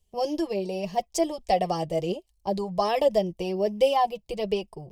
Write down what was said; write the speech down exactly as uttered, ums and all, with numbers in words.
ಒಂದು ವೇಳೆ ಹಚ್ಚಲು ತಡವಾದರೆ ಅದು ಬಾಡದಂತೆ ಒದ್ದೆಯಾಗಿಟ್ಟಿರಬೇಕು.